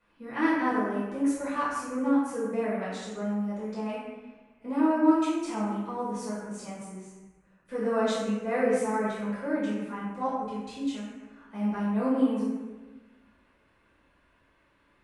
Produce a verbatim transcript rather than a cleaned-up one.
Your Aunt Adelaide thinks perhaps you were not so very much to blame the other day, and now I want you to tell me all the circumstances. For though I should be very sorry to encourage you to find fault with your teacher, I am by no means